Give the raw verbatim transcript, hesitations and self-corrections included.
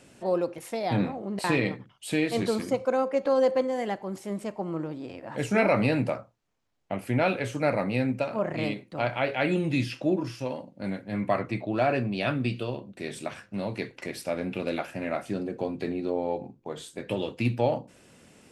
o lo que sea, ¿no? Mm, Un daño. sí, sí, sí, Entonces sí. creo que todo depende de la conciencia como lo Es llevas, una ¿no? herramienta. Al final es una herramienta y Correcto. hay, hay- hay un discurso en, en particular en mi ámbito, que es la, ¿no? que, que está dentro de la generación de contenido pues, de todo tipo,